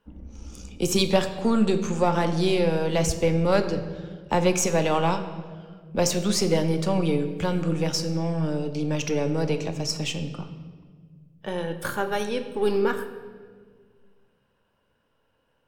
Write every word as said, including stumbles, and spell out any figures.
Et c'est hyper cool de pouvoir allier euh, l'aspect mode avec ces valeurs-là. Bah, surtout ces derniers temps où il y a eu plein de bouleversements euh, de l'image de la mode avec la fast fashion, quoi. Euh, travailler pour une marque